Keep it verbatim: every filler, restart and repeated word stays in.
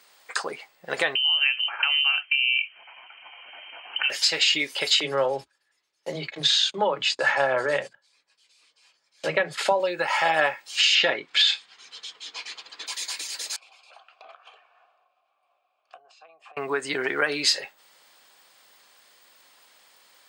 And again, a tissue kitchen roll, and you can smudge the hair in. And again, follow the hair shapes. And the same thing with your eraser.